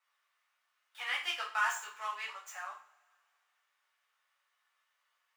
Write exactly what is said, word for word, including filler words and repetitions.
Can I take a bus to Broadway Hotel?